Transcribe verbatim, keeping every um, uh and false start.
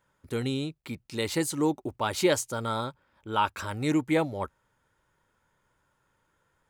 कोंकणी कितलेशेच लोक उपाशी आसतना लाखांनी रुपया मोट्